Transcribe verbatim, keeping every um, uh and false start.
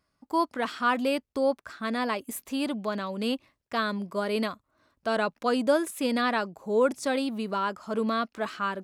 को प्रहारले तोपखानालाई स्थिर बनाउने काम गरेन तर पैदल सेना र घोडचढी विभागहरूमा प्रहार